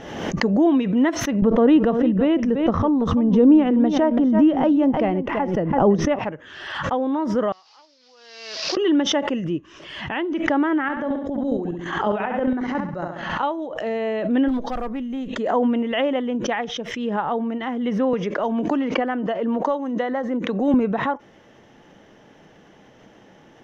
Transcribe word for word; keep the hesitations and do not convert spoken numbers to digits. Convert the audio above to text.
تقومي بنفسك بطريقة في البيت للتخلص من جميع المشاكل دي أيا كانت، حسد أو سحر أو نظرة، كل المشاكل دي. عندك كمان عدم قبول أو عدم محبة أو من المقربين ليكي أو من العيلة اللي انت عايشة فيها أو من أهل زوجك أو من كل الكلام ده. المكون ده لازم تقومي بحرق